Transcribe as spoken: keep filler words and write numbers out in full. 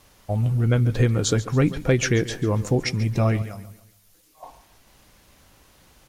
John remembered him as a great patriot who unfortunately died young.